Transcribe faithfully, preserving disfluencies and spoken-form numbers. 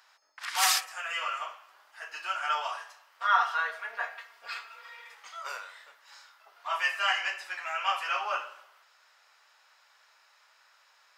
ما فتحون عيونهم يحددون على واحد. اه خايف منك. المافيا الثاني متفق مع المافيا الاول.